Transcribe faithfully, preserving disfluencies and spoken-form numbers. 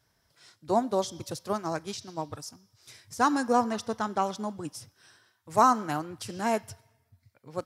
Дом должен быть устроен аналогичным образом. Самое главное, что там должно быть. Ванная, он начинает вот